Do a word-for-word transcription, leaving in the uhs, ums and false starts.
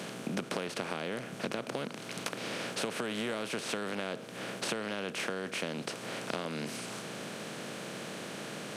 the place to hire at that point. So for a year, I was just serving at serving at a church, and um,